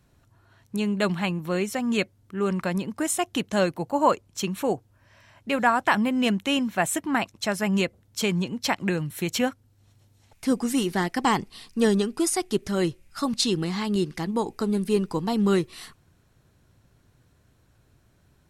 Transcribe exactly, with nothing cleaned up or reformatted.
Nhưng đồng hành với doanh nghiệp luôn có những quyết sách kịp thời của Quốc hội, Chính phủ. Điều đó tạo nên niềm tin và sức mạnh cho doanh nghiệp trên những chặng đường phía trước. Thưa quý vị và các bạn, nhờ những quyết sách kịp thời, không chỉ mười hai nghìn cán bộ công nhân viên của May mười